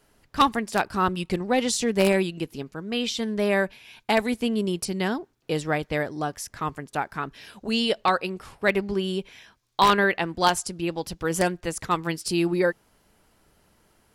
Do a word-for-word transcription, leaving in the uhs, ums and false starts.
conference dot com. You can register there. You can get the information there. Everything you need to know is right there at lux conference dot com. We are incredibly honored and blessed to be able to present this conference to you. We are